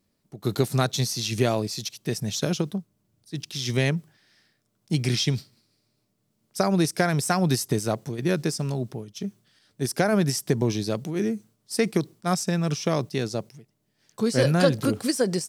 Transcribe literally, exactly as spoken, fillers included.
по какъв начин си живял и всички тези неща, защото всички живеем и грешим. Само да изкараме само десетте заповеди, а те са много повече. Да изкараме десетте Божии заповеди, всеки от нас е нарушавал тия заповеди. Кои са, как, какви са